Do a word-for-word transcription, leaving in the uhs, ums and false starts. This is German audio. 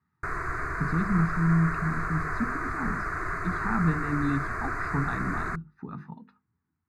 Mit solchen Maschinen kenne ich mich ziemlich aus. Ich habe nämlich auch schon einmal, fuhr er fort.